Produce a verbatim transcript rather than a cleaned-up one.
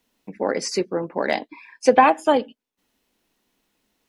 for is super important. So that's like